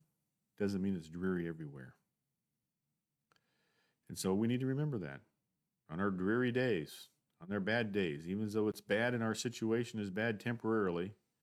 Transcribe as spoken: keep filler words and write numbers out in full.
doesn't mean it's dreary everywhere. And so we need to remember that. On our dreary days, on our bad days, even though it's bad and our situation is bad temporarily,